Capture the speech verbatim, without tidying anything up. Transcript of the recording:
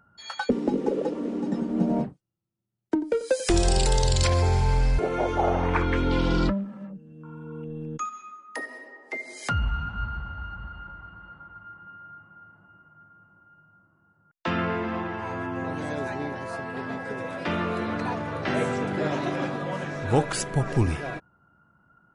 Vox Populi.